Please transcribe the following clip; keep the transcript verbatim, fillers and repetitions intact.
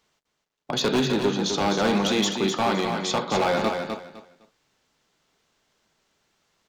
Asja tõsidusest saadi aimu siis, kui Kani läks Sakala ja tappa.